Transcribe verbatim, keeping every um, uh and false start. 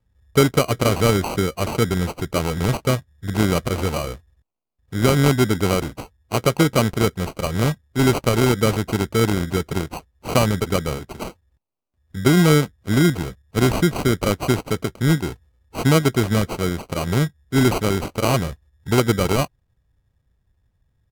Только отражающие особенности того места, где я проживаю. Я не буду говорить, о какой конкретно стране, или скорее даже территории идет речь, сами догадаетесь. Думаю, люди, решившие прочесть эту книгу, смогут узнать свою страну или свои страны, благодаря